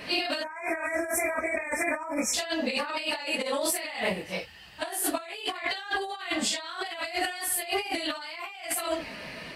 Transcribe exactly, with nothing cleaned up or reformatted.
ठीक है, बताया रविंद्र सिंह अपने पैसे गांव हिस्टन बिघा में कई दिनों से रह रहे थे। इस बड़ी घटना को अंजाम रविंद्र सिंह ने दिलवाया है, ऐसा